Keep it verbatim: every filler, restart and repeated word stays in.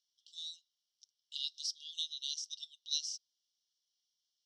called this morning and asked that he would bless